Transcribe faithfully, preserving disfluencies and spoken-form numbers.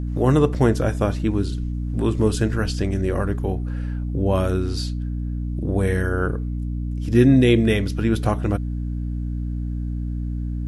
One of the points I thought he was was most interesting in the article was where he didn't name names, but he was talking about